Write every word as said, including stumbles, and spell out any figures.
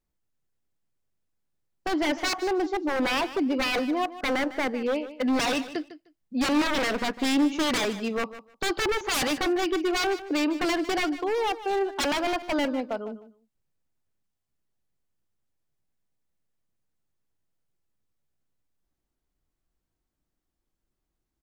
तो जैसा आपने मुझे बोला कि दीवार में आप कलर करिए लाइट येलो कलर का, क्रीम शेड आएगी वो, तो तो मैं सारे कमरे की दीवार क्रीम कलर की रख दूं या फिर अलग अलग कलर में करूं?